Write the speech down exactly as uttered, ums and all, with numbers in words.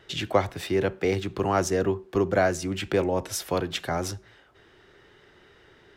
de quarta-feira perde por um a zero para o Brasil de Pelotas fora de casa.